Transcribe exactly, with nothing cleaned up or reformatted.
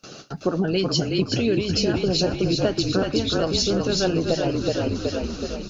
Formalitza i prioritza les activitats pròpies dels centres de lideratge.